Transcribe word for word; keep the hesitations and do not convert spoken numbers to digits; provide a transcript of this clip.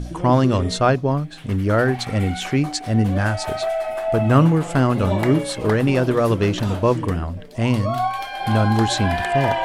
crawling on sidewalks, in yards, and in streets, and in masses. But none were found on roofs or any other elevation above ground, and none were seen to fall.